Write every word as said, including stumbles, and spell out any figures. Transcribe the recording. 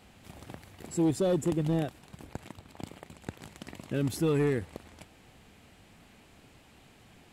So we decided to take a nap. And I'm still here.